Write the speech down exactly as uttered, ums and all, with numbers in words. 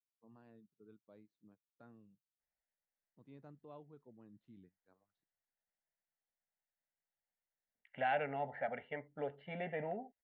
más en el interior del país, no es tan, no tiene tanto auge como en Chile, digamos así. Claro, no, o sea, por ejemplo, Chile y Perú.